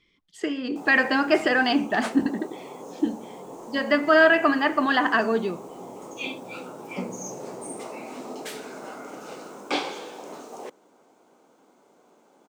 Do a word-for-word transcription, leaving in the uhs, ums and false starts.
Sí, pero tengo que ser honesta. Yo te puedo recomendar cómo las hago yo.